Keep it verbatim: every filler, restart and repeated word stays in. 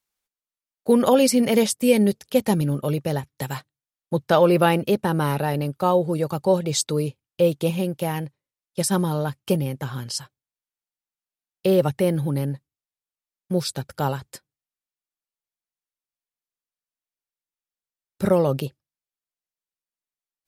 Kun olisin edes tiennyt, ketä minun oli pelättävä, mutta oli vain epämääräinen kauhu, joka kohdistui ei kehenkään ja samalla keneen tahansa. Eeva Tenhunen, Mustat kalat. Prologi.